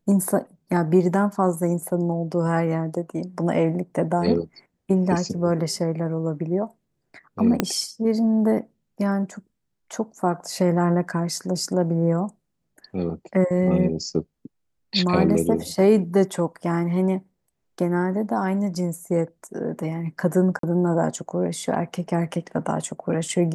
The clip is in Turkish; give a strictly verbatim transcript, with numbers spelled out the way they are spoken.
İnsan, ya birden fazla insanın olduğu her yerde değil. Buna evlilik de dahil. Evet. İlla ki Kesinlikle. böyle şeyler olabiliyor. Ama Evet. iş yerinde yani çok çok farklı şeylerle karşılaşılabiliyor. Evet. Ee, Maalesef Maalesef çıkarları. şey de çok yani hani genelde de aynı cinsiyette yani kadın kadınla daha çok uğraşıyor, erkek erkekle daha çok uğraşıyor